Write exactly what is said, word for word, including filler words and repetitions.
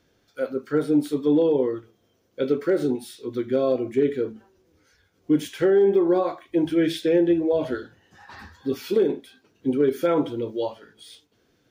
at the presence of the Lord, at the presence of the God of Jacob, which turned the rock into a standing water, the flint into a fountain of waters.